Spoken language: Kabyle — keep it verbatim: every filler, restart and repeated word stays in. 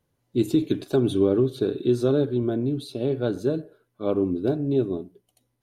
I tikkelt tamezwarut i ẓriɣ iman-iw sɛiɣ azal ɣer umdan-nniḍen.